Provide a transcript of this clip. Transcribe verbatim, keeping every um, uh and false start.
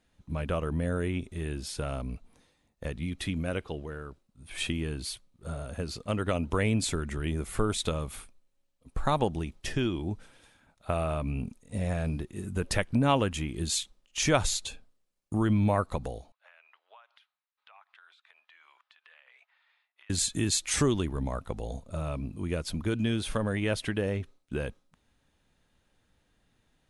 My daughter Mary is um, at U T Medical, where she is uh, has undergone brain surgery, the first of probably two, um, and the technology is just remarkable. And what doctors can do today is is truly remarkable. Um, we got some good news from her yesterday that